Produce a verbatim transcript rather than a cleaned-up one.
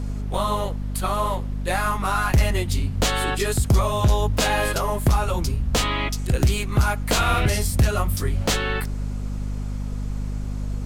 won't tone down my energy. So just scroll past, don't follow me. Delete my comments, still I'm free.